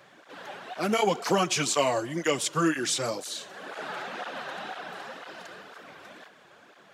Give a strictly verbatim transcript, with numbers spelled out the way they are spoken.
I know what crunches are. You can go screw yourselves.